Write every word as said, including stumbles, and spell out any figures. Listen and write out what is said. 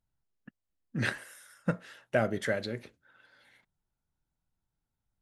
That would be tragic.